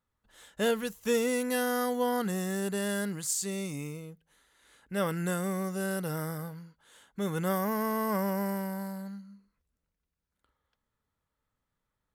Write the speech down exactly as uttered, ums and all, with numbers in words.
everything I wanted and received. Now I know that I'm moving on.